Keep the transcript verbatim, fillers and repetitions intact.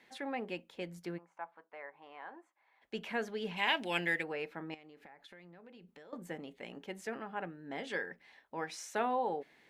classroom and get kids doing stuff with their hands, because we have wandered away from manufacturing. Nobody builds anything. Kids don't know how to measure or sew.